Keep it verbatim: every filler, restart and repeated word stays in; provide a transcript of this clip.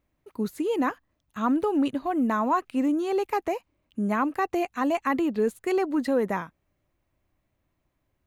ᱤᱧ ᱠᱩᱥᱤᱭᱮᱱᱟ ᱟᱢ ᱫᱚ ᱢᱤᱫᱦᱚᱲ ᱱᱟᱶᱟ ᱠᱤᱨᱤᱧᱤᱭᱟᱹ ᱞᱮᱠᱟᱛᱮ ᱾ ᱧᱟᱢ ᱠᱟᱛᱮ ᱟᱞᱮ ᱟᱹᱰᱤ ᱨᱟᱹᱥᱠᱟᱹ ᱞᱮ ᱵᱩᱡᱷᱟᱹᱣ ᱮᱫᱟ ᱾